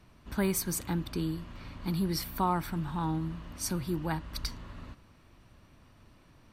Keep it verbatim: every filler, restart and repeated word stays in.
The place was empty, and he was far from home, so he wept.